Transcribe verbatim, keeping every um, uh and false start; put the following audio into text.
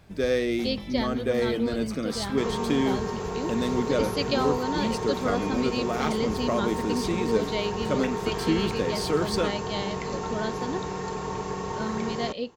Day, Monday, and then it's going to switch to, and then we've got a Northeaster coming. One of the last ones probably for the season coming for Tuesday. Surf's Up. मेरा एक